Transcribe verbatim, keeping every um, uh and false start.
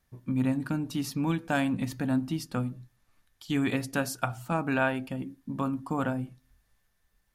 Mi renkontis multajn esperantistojn, kiuj estas afablaj kaj bonkoraj.